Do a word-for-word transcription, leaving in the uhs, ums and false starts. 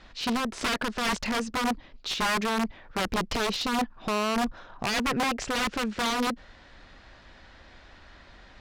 She had sacrificed husband, children, reputation, home, all that makes life of value.